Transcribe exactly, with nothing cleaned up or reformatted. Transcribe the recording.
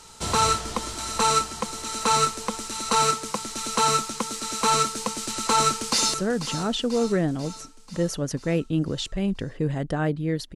Sir Joshua Reynolds, this was a great English painter who had died years